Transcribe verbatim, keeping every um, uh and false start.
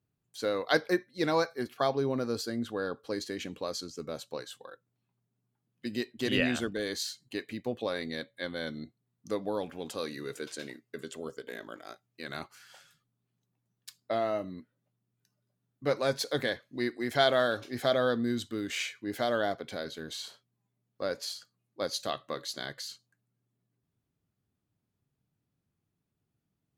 So I, it, you know what? It's probably one of those things where PlayStation Plus is the best place for it. Get, get a yeah. user base, get people playing it, and then the world will tell you if it's any, if it's worth a damn or not, you know? Um, but let's, okay. We, we've had our, we've had our amuse-bouche. We've had our appetizers. Let's, let's talk Bug Snacks.